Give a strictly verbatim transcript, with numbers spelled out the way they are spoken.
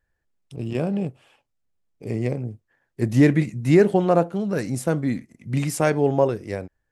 E, Yani e, yani e, diğer bir diğer konular hakkında da insan bir bilgi sahibi olmalı yani.